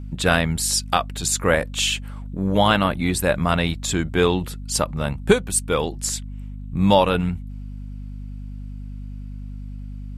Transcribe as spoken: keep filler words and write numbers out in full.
James up to scratch, why not use that money to build something purpose-built, modern,